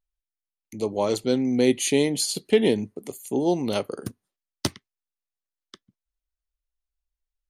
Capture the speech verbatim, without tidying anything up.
The wise man may change his opinion, but the fool never.